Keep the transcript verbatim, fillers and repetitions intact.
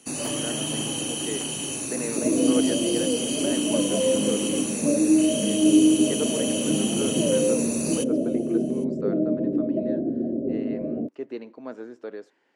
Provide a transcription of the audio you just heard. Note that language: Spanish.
Ahora no tengo como que tener una historia así grandísima del podcast, sino solo eh, viendo, por ejemplo, esas, esas, esas películas que me gusta ver también en familia, eh, que tienen como esas historias